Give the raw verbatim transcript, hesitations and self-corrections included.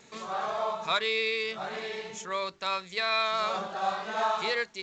Hari Shrotavya Kirti